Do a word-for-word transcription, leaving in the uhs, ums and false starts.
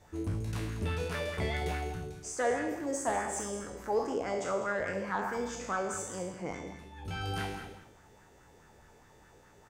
Starting from the side seam, fold the edge over a half inch twice and pin.